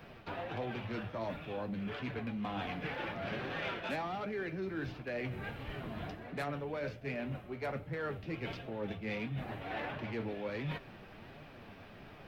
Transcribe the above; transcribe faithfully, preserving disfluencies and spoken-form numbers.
hold a good thought for them and keep them in mind. Now, out here at Hooters today, down in the West End, we got a pair of tickets for the game to give away.